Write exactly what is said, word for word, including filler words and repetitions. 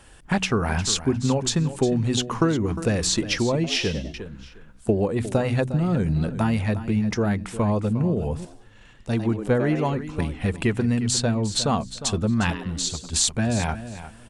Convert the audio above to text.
Hatteras would not inform his crew of their situation, for if they had known that they had been dragged farther north, they would very likely have given themselves up to the madness of despair,